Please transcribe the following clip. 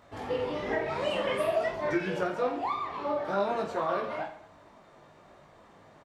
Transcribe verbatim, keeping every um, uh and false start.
Did you touch them? I want to try.